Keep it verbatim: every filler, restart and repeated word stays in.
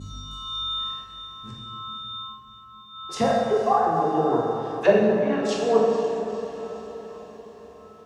Testify the Lord that henceforth